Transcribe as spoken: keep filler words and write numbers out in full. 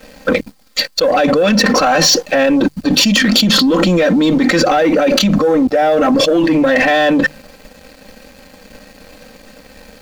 So I go into class and the teacher keeps looking at me because I, I keep going down. I'm holding my hand.